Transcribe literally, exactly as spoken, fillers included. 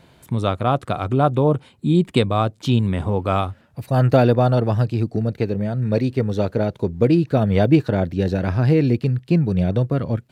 मुज़ाकरात का अगला दौर ईद के बाद चीन में होगा। अफ़गान तालिबान और वहाँ की हुकूमत के दरमियान मरी के मुज़ाकरात को बड़ी कामयाबी करार दिया जा रहा है, लेकिन किन बुनियादों पर और